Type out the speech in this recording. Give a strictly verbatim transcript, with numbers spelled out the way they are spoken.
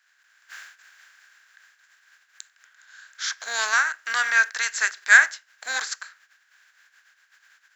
школа номер тридцать пять курск